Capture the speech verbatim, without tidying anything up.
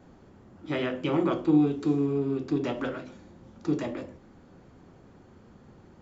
Yeah, yeah. Your one got two two two tablet right? Two tablet.